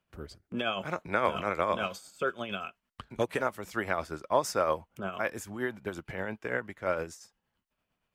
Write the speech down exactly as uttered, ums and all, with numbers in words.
person. No. I don't know, no, not at all. No, certainly not. Okay, not for three houses. Also, no. I, it's weird that there's a parent there because